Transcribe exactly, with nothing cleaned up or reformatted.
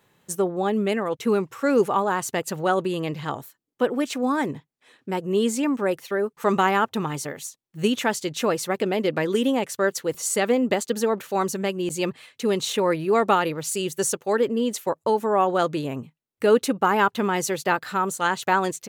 is the one mineral to improve all aspects of well-being and health. But which one? Magnesium Breakthrough from Bioptimizers, the trusted choice recommended by leading experts with seven best-absorbed forms of magnesium to ensure your body receives the support it needs for overall well-being. Go to bioptimizers dot com slash balanced